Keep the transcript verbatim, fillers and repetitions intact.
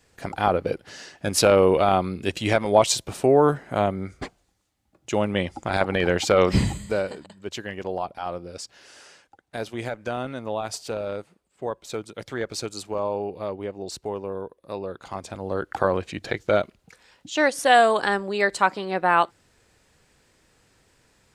come out of it. And so um, if you haven't watched this before, um, join me. I haven't either. So that, but you're going to get a lot out of this. As we have done in the last uh, four episodes, or three episodes as well, uh, we have a little spoiler alert, content alert. Carl, if you take that. Sure. So um, we are talking about